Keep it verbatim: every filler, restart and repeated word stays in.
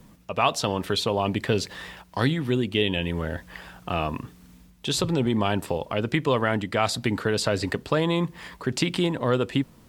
about someone for so long, because are you really getting anywhere? Um, just something to be mindful. Are the people around you gossiping, criticizing, complaining, critiquing, or are the people